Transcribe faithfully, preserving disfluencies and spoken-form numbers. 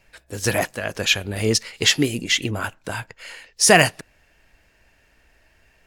De ez rettenetesen nehéz, és mégis imádták. Szerettek